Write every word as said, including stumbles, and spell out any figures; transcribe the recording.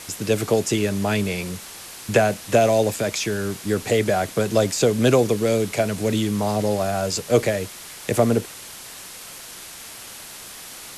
the difficulty in mining, that that all affects your your payback. But like, so middle of the road, kind of, what do you model as, okay, if I'm going to